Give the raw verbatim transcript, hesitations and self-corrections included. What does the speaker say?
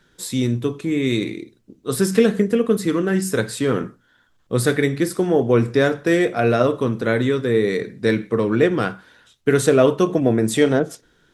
Siento que, o sea, es que la gente lo considera una distracción. O sea, creen que es como voltearte al lado contrario de, del problema. Pero si el auto, como mencionas,